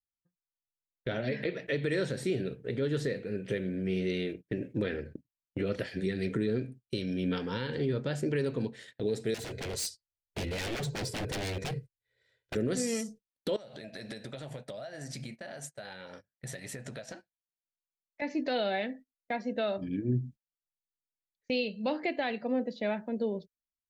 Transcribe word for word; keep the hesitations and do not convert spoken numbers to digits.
Claro, hay, hay, hay periodos así, ¿no? Yo, yo sé, entre mi, en- bueno, yo también me incluyo, y mi mamá y mi papá siempre han ido como algunos periodos en que nos peleamos constantemente, pero no es Mm, todo. ¿De, de- de tu casa fue toda desde chiquita hasta que saliste de tu casa? casi todo, ¿eh? Casi todo. Mm. Sí, ¿vos qué tal? ¿Cómo te llevas con tus?